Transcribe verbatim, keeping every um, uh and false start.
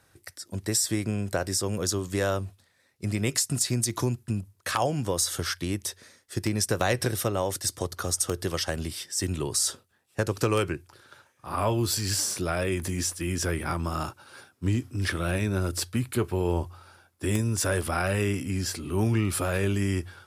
Und deswegen da ich sagen, also wer in die nächsten zehn Sekunden kaum was versteht, für den ist der weitere Verlauf des Podcasts heute wahrscheinlich sinnlos. Herr Doktor Leubel. Aus ist Leid ist dieser Jammer, mitten Schreiner Zbickerbo, denn sei Weih ist Lungelfeili,